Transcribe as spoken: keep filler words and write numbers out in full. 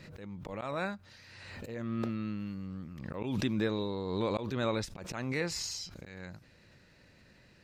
temporada. Eh, l'últim del, l'última de les patxangues. Eh,